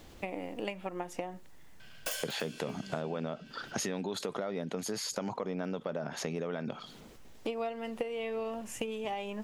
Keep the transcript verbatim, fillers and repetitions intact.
eh, la información. Perfecto. Ah, bueno, ha sido un gusto, Claudia. Entonces estamos coordinando para seguir hablando. Igualmente, Diego, sí, ahí